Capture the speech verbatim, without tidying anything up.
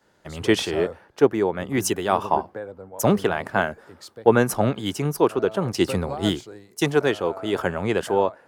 面支持，这比我们预计的要好。总体来看，我们从已经做出的政绩去努力，竞争对手可以很容易地说，